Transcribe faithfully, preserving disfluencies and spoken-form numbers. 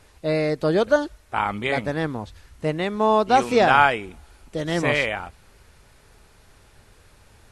Eh, Toyota. También. La tenemos. Tenemos Dacia. Hyundai. Tenemos. Seat.